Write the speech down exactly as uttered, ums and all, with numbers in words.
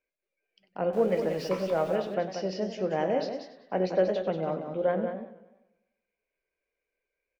Algunes de les seves obres van ser censurades a l'Estat espanyol durant.